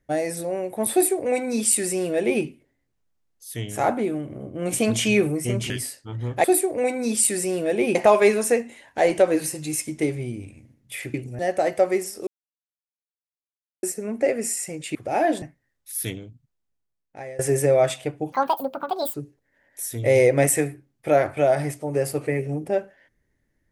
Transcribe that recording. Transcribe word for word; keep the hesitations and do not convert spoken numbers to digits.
mas um, como se fosse um iniciozinho ali, Sim. sabe? Um, um incentivo, um incentivo. Entendi. Aham. Aí, se fosse um iniciozinho ali, aí talvez você, aí talvez você disse que teve dificuldade, né? Aí talvez você não teve esse dificuldade, né? Sim. Aí às vezes eu acho que é por conta, por conta disso. Sim. É, mas se, pra, pra responder a sua pergunta,